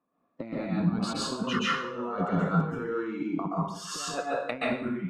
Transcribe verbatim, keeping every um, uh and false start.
And when I saw the trailer, I got very upset, angry,